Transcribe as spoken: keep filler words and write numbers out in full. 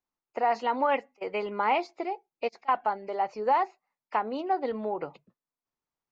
Tras la muerte del Maestre, escapan de la ciudad camino del Muro.